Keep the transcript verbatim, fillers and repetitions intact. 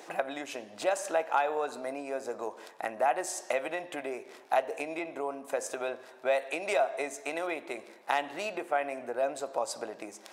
revolution, just like I was many years ago. And that is evident today at the Indian Drone Festival, where India is innovating and redefining the realms of possibilities.